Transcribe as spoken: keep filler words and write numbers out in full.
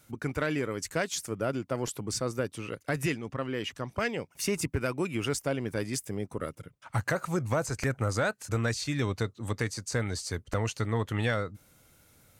контролировать качество, да, для того, чтобы создать уже отдельную управляющую компанию, все эти педагоги уже стали методистами и кураторами. А как вы двадцать лет назад доносили вот, это, вот эти ценности? Потому что, ну, вот у меня